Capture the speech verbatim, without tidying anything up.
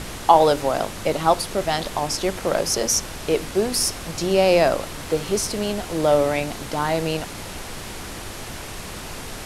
Olive oil. It helps prevent osteoporosis. It boosts D A O, the histamine-lowering diamine